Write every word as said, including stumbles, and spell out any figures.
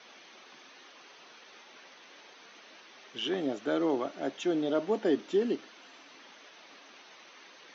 Женя, здорово, а че не работает телек?